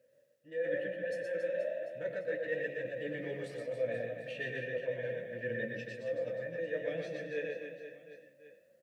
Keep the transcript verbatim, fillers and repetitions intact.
Diğer bütün meselelerde ne kadar kendinden emin olursa bir şeyleri yapamayabilir endişesi var ama ben de yabancı dilde